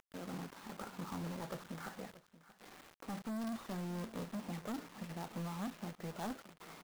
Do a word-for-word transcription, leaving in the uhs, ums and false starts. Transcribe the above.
We're going to type out from home and we got this from heart. So I'm going to show you a different example. I got from Ross, like three bucks.